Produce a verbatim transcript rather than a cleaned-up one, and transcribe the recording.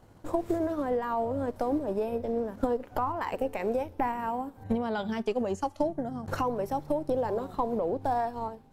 Hút nó hơi lâu, nó hơi tốn thời gian cho nên là hơi có lại cái cảm giác đau á. Nhưng mà lần hai chị có bị sốc thuốc nữa không? Không bị sốc thuốc, chỉ là nó không đủ tê thôi.